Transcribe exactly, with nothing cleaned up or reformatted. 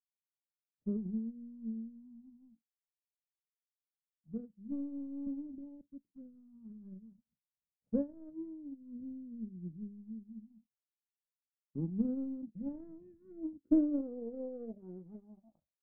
There's room at the cross for you. A million times more.